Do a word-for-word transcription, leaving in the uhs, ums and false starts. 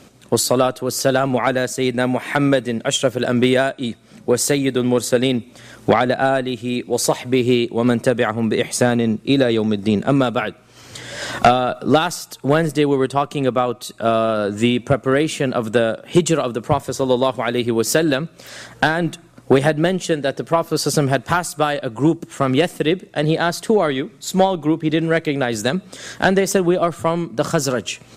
والصلاة والسلام على سيدنا محمد أشرف الأنبياء وسيد المرسلين وعلى آله وصحبه ومن تبعهم بإحسان إلى يوم الدين. أما بعد. Uh, last Wednesday we were talking about uh, the preparation of the hijrah of the Prophet sallallahu alaihi wasallam, and we had mentioned that the Prophet sallallahu alaihi wasallam had passed by a group from Yathrib, and he asked, "Who are you?" Small group, he didn't recognize them, and they said, "We are from the Khazraj."